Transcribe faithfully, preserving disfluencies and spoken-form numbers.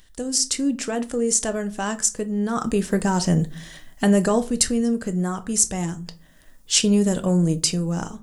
Those two dreadfully stubborn facts could not be forgotten, and the gulf between them could not be spanned. She knew that only too well.